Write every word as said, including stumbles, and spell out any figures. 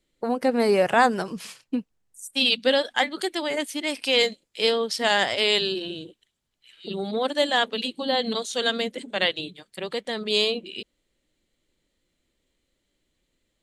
como que medio random. Sí, pero algo que te voy a decir es que, eh, o sea, el, el humor de la película no solamente es para niños, creo que también